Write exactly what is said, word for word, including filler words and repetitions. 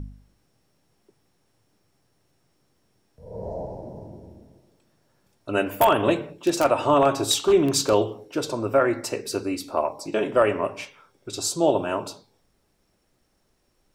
And then finally, just add a highlight of Screaming Skull just on the very tips of these parts. You don't need very much, just a small amount.